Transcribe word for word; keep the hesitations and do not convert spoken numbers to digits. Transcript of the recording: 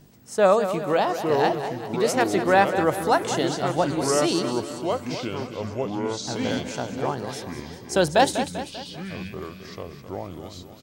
So if you graph that, you just have to graph the reflection of what you see. The reflection of what you see. I have a better shot at drawing this. So as best you can.